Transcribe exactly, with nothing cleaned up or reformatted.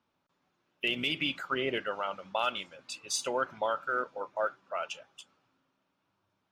They may be created around a monument, historic marker, or art project.